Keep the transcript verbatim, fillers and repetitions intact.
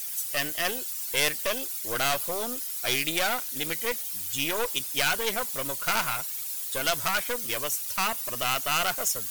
N L, Airtel, Vodafone, idea limited, जियो इत्यादयः प्रमुखाः चलभाष व्यवस्था प्रदातारः सन्ति।